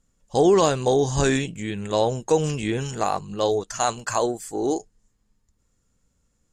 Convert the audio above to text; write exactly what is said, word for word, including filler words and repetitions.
好耐無去元朗公園南路探舅父